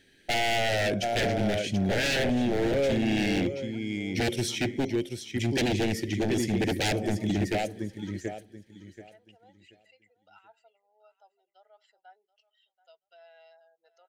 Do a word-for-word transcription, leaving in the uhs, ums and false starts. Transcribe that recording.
de, de machine learning ou de, de outros tipos de, outros tipos de inteligência, digamos assim, derivado da inteligência artificial. عارفة اللي هو طب نتدرب في بنك، طب نتدرب